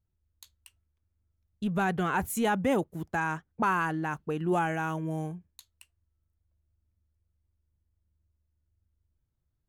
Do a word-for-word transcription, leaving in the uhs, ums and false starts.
Ìbàdàn àti Abẹ́òkúta pààlà pẹ̀lú ara wọn.